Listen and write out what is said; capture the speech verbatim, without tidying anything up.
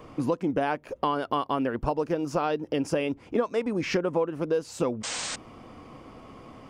is looking back on on the Republican side and saying, you know, maybe we should have voted for this, so